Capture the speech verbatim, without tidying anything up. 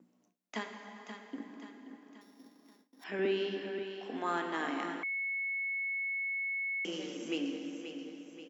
Hari Kumanaya.